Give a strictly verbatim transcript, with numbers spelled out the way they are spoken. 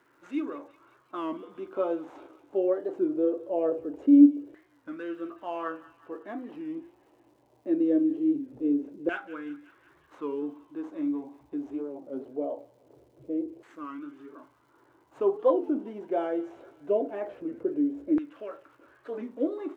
zero. Um, because for, this is the R for T, and there's an R for M G, and the M G is that way, so this angle is zero as well. Okay, sine of zero. So both of these guys don't actually produce any torque. So the only